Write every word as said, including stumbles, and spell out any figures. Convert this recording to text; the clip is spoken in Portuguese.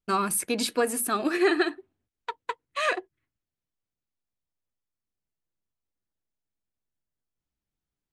Nossa, que disposição.